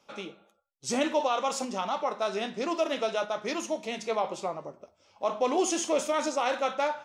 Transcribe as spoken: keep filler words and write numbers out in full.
जहन को बार बार समझाना पड़ता है, जहन फिर उधर निकल जाता है, फिर उसको खींच के वापस लाना पड़ता है। और पौलुस इसको इस तरह से जाहिर करता है